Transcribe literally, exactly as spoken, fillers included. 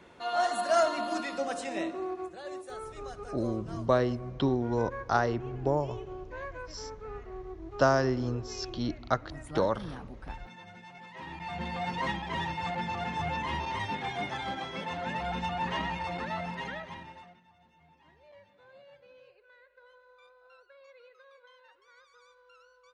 Zdravi budi domaćine. Zdravica svima tako. Убайдулло Айбо, сталинский актер.